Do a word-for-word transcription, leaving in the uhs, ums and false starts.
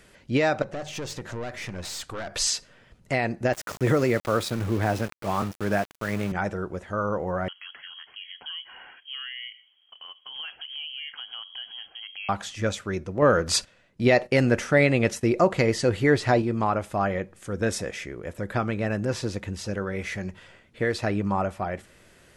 Yeah, but that's just a collection of scripts. And that's clearly a person who hasn't gone through that training either with her or I. Just read the words. Yet in the training, it's the, okay, so here's how you modify it for this issue. If they're coming in and this is a consideration, here's how you modify it.